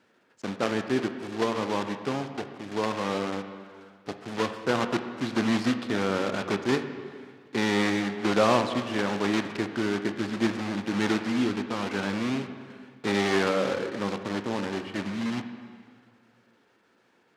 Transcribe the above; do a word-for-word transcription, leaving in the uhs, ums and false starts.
Ça me permettait de pouvoir avoir du temps pour pouvoir, euh, pour pouvoir faire un peu plus de musique euh, à côté. Et de là, ensuite, j'ai envoyé quelques, quelques idées de, de mélodie au départ à Jérémy. Et euh, dans un premier temps, on allait chez lui.